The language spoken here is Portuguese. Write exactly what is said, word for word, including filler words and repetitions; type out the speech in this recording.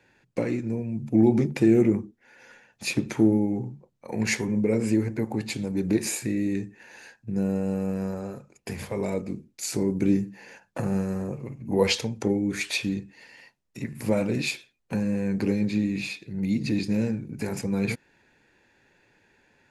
pra ir num globo inteiro. Tipo, um show no Brasil repercutiu na B B C, na... tem falado sobre a Washington Post e várias eh, grandes mídias, né, internacionais